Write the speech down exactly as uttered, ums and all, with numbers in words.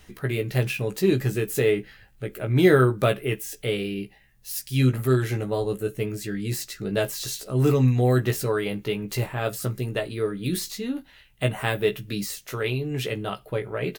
pretty intentional too, because it's a like a mirror, but it's a skewed version of all of the things you're used to, and that's just a little more disorienting to have something that you're used to and have it be strange and not quite right.